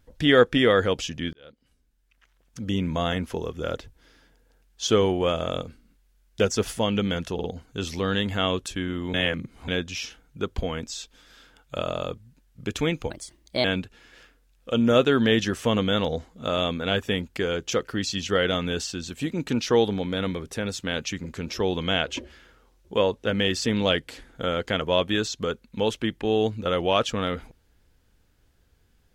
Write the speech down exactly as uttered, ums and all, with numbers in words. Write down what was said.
P R P R helps you do that, being mindful of that. So uh, that's a fundamental, is learning how to manage the points uh, between points. Yeah. And another major fundamental, um, and I think uh, Chuck Creasy's right on this, is if you can control the momentum of a tennis match, you can control the match. Well, that may seem like uh, kind of obvious, but most people that I watch when I